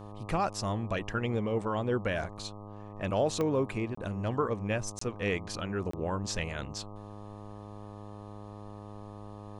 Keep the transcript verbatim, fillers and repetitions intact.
He caught some by turning them over on their backs, and also located a number of nests of eggs under the warm sands.